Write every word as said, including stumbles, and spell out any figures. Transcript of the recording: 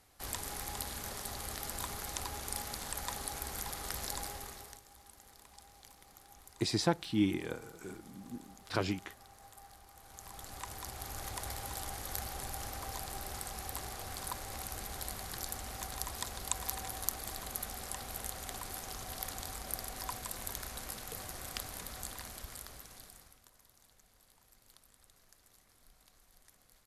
Et c'est ça qui est euh, euh, tragique.